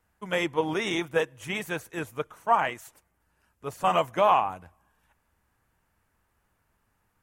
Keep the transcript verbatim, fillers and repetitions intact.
you may believe that Jesus is the Christ, the Son of God,